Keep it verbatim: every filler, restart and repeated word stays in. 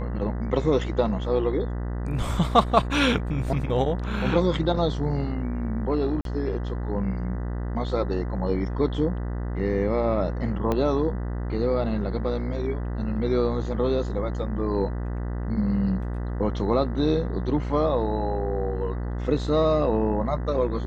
Perdón, un brazo de gitano, ¿sabes lo que es? No, no. Un brazo de gitano es un bollo dulce hecho con masa de como de bizcocho que va enrollado, que llevan en la capa de en medio. En el medio donde se enrolla se le va echando mmm, o chocolate, o trufa, o fresa, o nata, o algo así.